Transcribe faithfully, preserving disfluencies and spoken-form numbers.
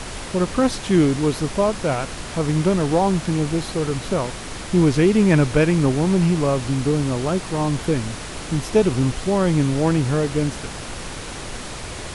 What oppressed Jude was the thought that, having done a wrong thing of this sort himself, he was aiding and abetting the woman he loved in doing a like wrong thing, instead of imploring and warning her against it.